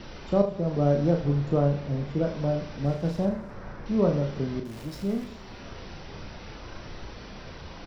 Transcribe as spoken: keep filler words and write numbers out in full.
September Yap Boon Chuan and Suratman Markasan. You are not familiar with this name?